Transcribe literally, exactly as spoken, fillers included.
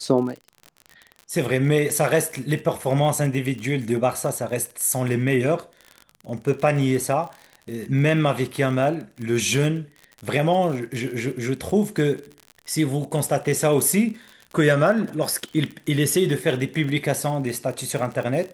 sommet. C'est vrai, mais ça reste les performances individuelles de Barça, ça reste sont les meilleures. On peut pas nier ça. Euh, Même avec Yamal, le jeune, vraiment, je, je- je trouve que si vous constatez ça aussi, que Yamal, lorsqu'il il essaye de faire des publications, des statuts sur Internet,